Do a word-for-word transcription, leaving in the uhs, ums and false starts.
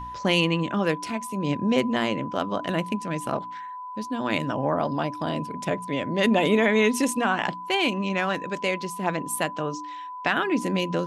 complaining, oh, they're texting me at midnight and blah, blah. And I think to myself, there's no way in the world my clients would text me at midnight. You know what I mean? It's just not a thing, you know, but they just haven't set those boundaries and made those